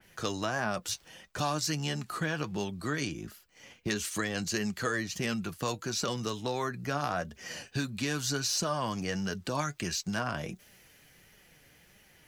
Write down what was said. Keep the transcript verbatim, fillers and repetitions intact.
collapsed, causing incredible grief. His friends encouraged him to focus on the Lord God, who gives us song in the darkest night.